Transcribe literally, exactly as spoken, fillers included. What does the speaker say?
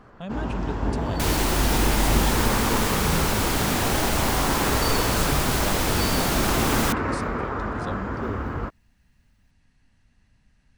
I imagined at the time.